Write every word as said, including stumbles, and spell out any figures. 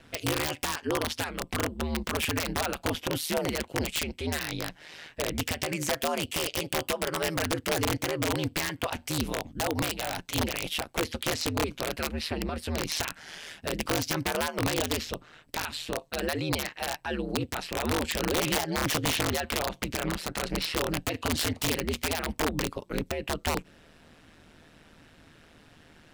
In realtà loro stanno pro- procedendo alla costruzione di alcune centinaia eh, di catalizzatori che entro ottobre-novembre addirittura diventerebbero un impianto attivo da un megawatt in Grecia. Questo chi ha seguito la trasmissione di Maurizio Meli sa eh, di cosa stiamo parlando, ma io adesso passo eh, la linea eh, a lui, passo la voce a lui e vi annuncio che sono gli altri ospiti della nostra trasmissione per consentire di spiegare a un pubblico, ripeto, tu